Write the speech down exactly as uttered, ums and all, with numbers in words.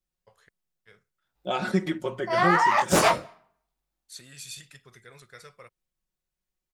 Ah, que hipotecaron su casa. Sí, sí, sí, que hipotecaron su casa para